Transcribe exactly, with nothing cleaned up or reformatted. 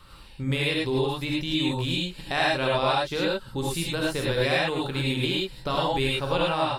मेरे दोस्त दी धी गी हैदराबाद च उस्सी दस्से बगैर नौकरी मिली तां ओह् बेखबर हा।